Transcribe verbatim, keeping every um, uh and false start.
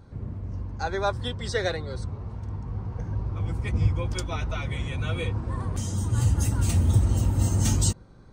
अब फिर पीछे करेंगे उसको। अब उसके ईगो पे बात आ गई है ना वे।